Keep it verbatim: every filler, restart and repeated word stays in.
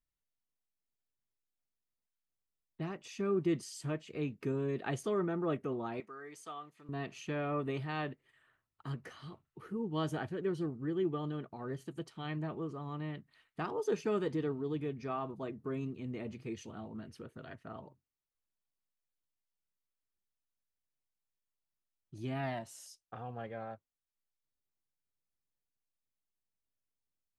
That show did such a good. I still remember like the library song from that show. They had a co- who was it? I feel like there was a really well-known artist at the time that was on it. That was a show that did a really good job of like bringing in the educational elements with it, I felt. Yes. Oh my God.